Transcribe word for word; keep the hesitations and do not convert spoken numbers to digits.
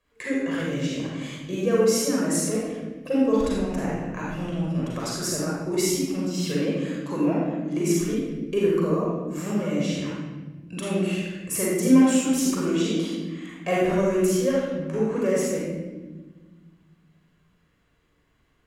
que réagir. Et il y a aussi un aspect comportemental à prendre en compte parce que ça va aussi conditionner comment l'esprit et le corps vont réagir. Donc, cette dimension psychologique, elle peut revêtir beaucoup d'aspects.